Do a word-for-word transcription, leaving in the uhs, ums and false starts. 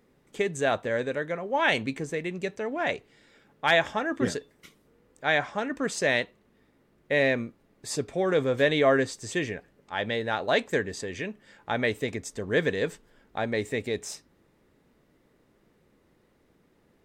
kids out there that are going to whine because they didn't get their way. I one hundred percent, yeah. I one hundred percent am supportive of any artist's decision. I may not like their decision. I may think it's derivative. I may think it's